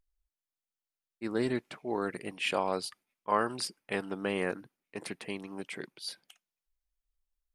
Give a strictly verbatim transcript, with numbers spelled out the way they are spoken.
He later toured in Shaw's "Arms and the Man", entertaining the troops.